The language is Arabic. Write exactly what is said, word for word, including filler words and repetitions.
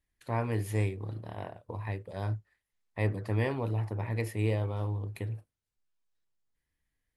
عامل ازاي؟ ولا وهيبقى هيبقى تمام، ولا هتبقى حاجة سيئة بقى وكده؟